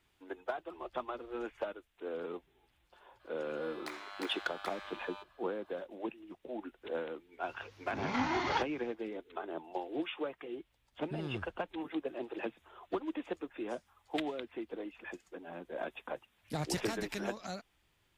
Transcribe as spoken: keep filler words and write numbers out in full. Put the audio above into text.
من بعد المؤتمر صارت انشقاقات في الحزب، وهذا واللي يقول معناها غير هذا معناها ماهوش واقعي. فما انشقاقات موجوده الان في الحزب، والمتسبب فيها هو السيد رئيس الحزب. انا هذا اعتقادي. اعتقادك انه